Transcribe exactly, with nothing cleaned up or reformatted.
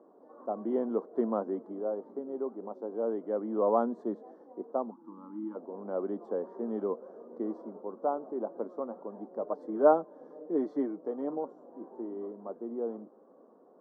También los temas de equidad de género, que más allá de que ha habido avances, estamos todavía con una brecha de género que es importante. Las personas con discapacidad, es decir, tenemos este, en materia de